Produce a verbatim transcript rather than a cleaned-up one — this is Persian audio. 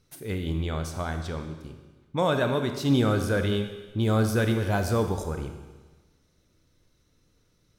این نیازها انجام میدیم. ما آدما به چی نیاز داریم؟ نیاز داریم غذا بخوریم.